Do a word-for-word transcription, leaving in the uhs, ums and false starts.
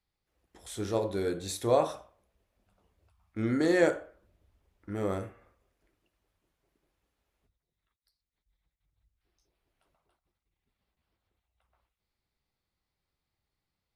pour ce genre de- d'histoire. Mais, mais ouais.